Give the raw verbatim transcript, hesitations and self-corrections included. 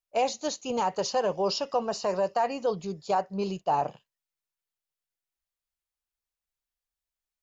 És destinat a Saragossa com a secretari del jutjat militar.